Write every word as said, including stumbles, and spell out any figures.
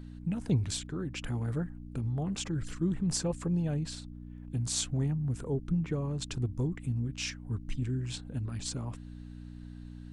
Nothing discouraged, however, the monster threw himself from the ice and swam with open jaws to the boat in which were Peters and myself.